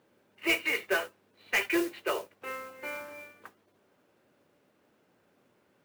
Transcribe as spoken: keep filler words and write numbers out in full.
This is the second stop.